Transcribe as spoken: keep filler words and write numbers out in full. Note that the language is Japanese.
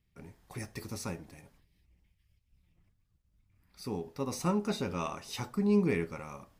ね、これやってくださいみたいな。そう、ただ参加者がひゃくにんぐらいいるから、